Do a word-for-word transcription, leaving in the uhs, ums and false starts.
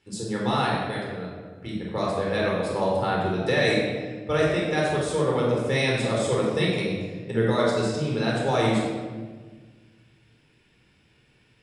in your mind, granted, beating across their head almost at all times of the day. But I think that's what sort of what the fans are sort of thinking in regards to this team, and that's why he's